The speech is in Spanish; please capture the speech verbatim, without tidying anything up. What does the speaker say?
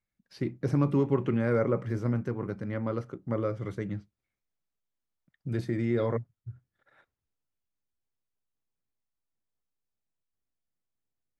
Sí, esa no tuve oportunidad de verla precisamente porque tenía malas, c- malas reseñas. Decidí ahorrar.